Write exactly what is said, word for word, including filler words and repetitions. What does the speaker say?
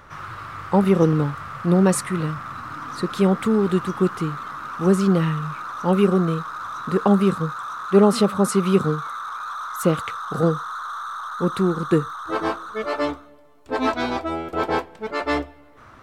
Environnement, nom masculin, ce qui entoure de tous côtés, voisinage, environné, de environ, de l'ancien français viron, cercle, rond, autour de.